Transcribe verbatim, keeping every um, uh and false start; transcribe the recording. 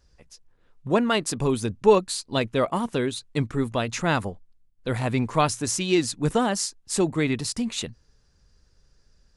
One might suppose that books, like their authors, improve by travel. Their having crossed the sea is, with us, so great a distinction.